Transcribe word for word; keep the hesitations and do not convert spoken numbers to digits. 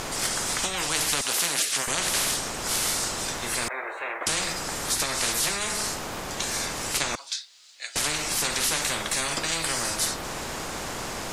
And with the finished product, you can do the same thing. Start at zero. Count every thirty second. Count the increments.